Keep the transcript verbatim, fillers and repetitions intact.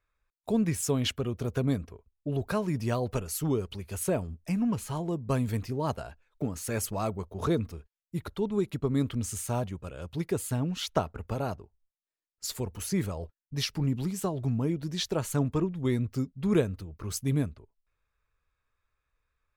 Condições para o tratamento. O local ideal para a sua aplicação é numa sala bem ventilada, com acesso à água corrente e que todo o equipamento necessário para a aplicação está preparado. Se for possível, disponibilize algum meio de distração para o doente durante o procedimento.